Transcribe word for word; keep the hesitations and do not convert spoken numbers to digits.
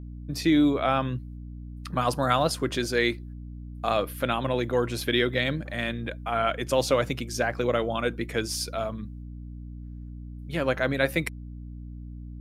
into um, Miles Morales, which is a uh, phenomenally gorgeous video game, and uh, it's also, I think, exactly what I wanted because, um, yeah, like I mean, I think